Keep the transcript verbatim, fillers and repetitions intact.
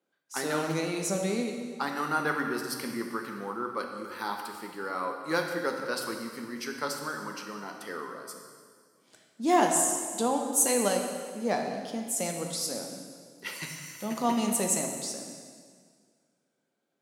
I know, I know not every business can be a brick and mortar, but you have to figure out, you have to figure out the best way you can reach your customer in which you're not terrorizing. Yes. Don't say like, yeah, you can't sandwich soon. Don't call me and say sandwich soon.